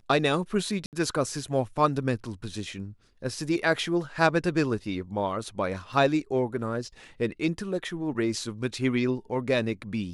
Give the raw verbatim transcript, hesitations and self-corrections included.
I now proceed to discuss his more fundamental position as to the actual habitability of Mars by a highly organized and intellectual race of material organic beings.